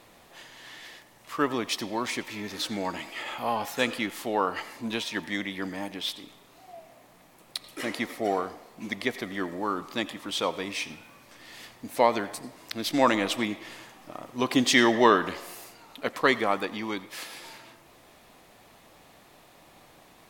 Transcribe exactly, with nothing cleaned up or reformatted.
Privilege to worship you this morning. Oh, thank you for just your beauty, your majesty. Thank you for the gift of your word. Thank you for salvation. And Father, this morning as we uh, look into your word, I pray, God, that you would